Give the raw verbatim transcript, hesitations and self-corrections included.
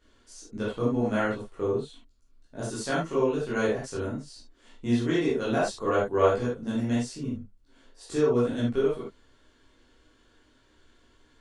the humble merit of prose, as the central literary excellence, he is really a less correct writer than he may seem, still with an imperfect